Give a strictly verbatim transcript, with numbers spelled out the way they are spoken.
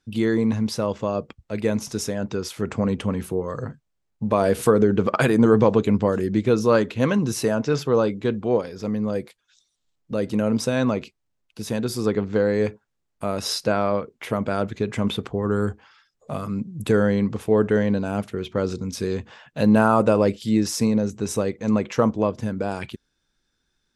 gearing himself up against DeSantis for twenty twenty-four by further dividing the Republican Party, because like him and DeSantis were like good boys. I mean, like, like, you know what I'm saying? Like DeSantis was like a very uh, stout Trump advocate, Trump supporter um, during, before, during, and after his presidency. And now that like he is seen as this like, and like Trump loved him back.